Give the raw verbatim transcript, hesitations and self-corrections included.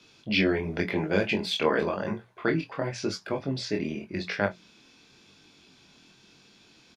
During the Convergence storyline, pre-Crisis Gotham City is trapped